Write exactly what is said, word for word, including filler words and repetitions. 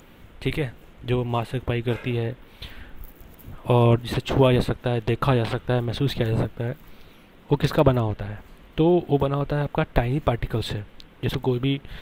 ठीक है, जो मासिक पाई करती है और जिसे छुआ जा सकता है, देखा जा सकता है, महसूस किया जा सकता है, वो किसका बना होता है? तो वो बना होता है आपका टाइनी पार्टिकल से। जैसे कोई भी